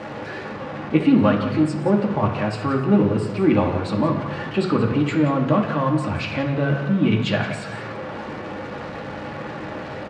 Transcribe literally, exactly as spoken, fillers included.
If you like, you can support the podcast for as little as three dollars a month. Just go to patreon.com slash Canada EHS.